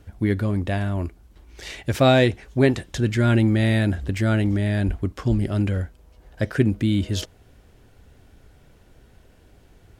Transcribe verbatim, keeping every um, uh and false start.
We are going down. If I went to the drowning man, the drowning man would pull me under. I couldn't be his